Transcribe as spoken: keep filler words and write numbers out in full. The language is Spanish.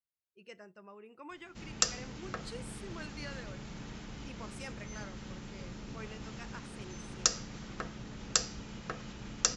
y que tanto Maurín como yo criticaré muchísimo el día de hoy. Y por siempre, claro, porque hoy le toca a Cenicienta.